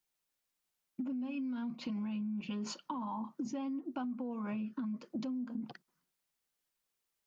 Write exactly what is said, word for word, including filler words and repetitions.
The main mountain ranges are Zen, Bambore and Dungan.